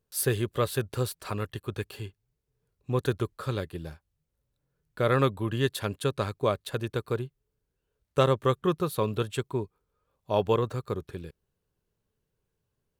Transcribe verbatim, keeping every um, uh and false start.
ସେହି ପ୍ରସିଦ୍ଧ ସ୍ଥାନଟିକୁ ଦେଖି ମୋତେ ଦୁଃଖ ଲାଗିଲା, କାରଣ ଗୁଡ଼ିଏ ଛାଞ୍ଚ ତାହାକୁ ଆଚ୍ଛାଦିତ କରି ତା'ର ପ୍ରକୃତ ସୌନ୍ଦର୍ଯ୍ୟକୁ ଅବରୋଧ କରୁଥିଲେ।